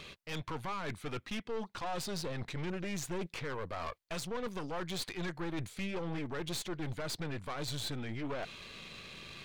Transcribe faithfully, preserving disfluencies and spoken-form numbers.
and provide for the people, causes, and communities they care about. As one of the largest integrated fee-only registered investment advisors in the U S